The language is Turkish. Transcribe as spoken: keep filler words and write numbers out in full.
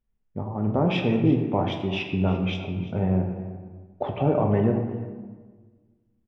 Ya hani ben şeyde ilk başta işkillenmiştim. Ee, Kutay Amel'in